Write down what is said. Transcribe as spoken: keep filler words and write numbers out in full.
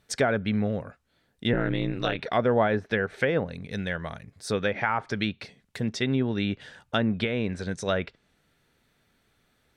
It's got to be more. You know what I mean? Like, otherwise they're failing in their mind. So they have to be c- continually on gains. And it's like,